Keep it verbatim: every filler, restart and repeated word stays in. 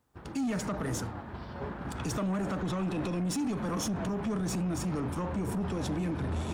y ya está presa. Esta mujer está acusada de intento de homicidio, pero su propio recién nacido, el propio fruto de su vientre,